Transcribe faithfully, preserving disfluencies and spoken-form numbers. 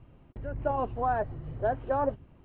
Just saw a flash. That's gotta